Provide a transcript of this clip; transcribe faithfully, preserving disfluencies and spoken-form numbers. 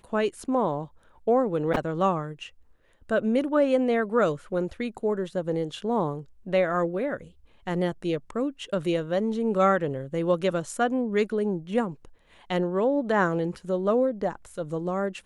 quite small, or when rather large. But midway in their growth, when three-quarters of an inch long, they are wary, and at the approach of the avenging gardener they will give a sudden wriggling jump, and roll down into the lower depths of the large